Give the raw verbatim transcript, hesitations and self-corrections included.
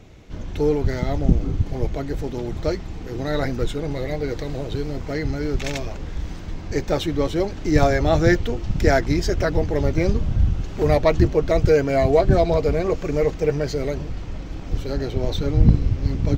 Todo lo que hagamos con los parques fotovoltaicos es una de las inversiones más grandes que estamos haciendo en el país en medio de toda esta situación, y además de esto, que aquí se está comprometiendo una parte importante de megawatt que vamos a tener en los primeros tres meses del año. O sea que eso va a ser un, un impacto